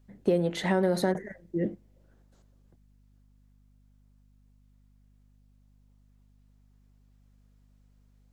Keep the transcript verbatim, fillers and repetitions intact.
点你吃，还有那个酸菜鱼。